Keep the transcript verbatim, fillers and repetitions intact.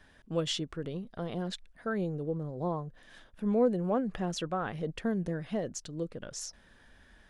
Was she pretty? I asked, hurrying the woman along, for more than one passer-by had turned their heads to look at us.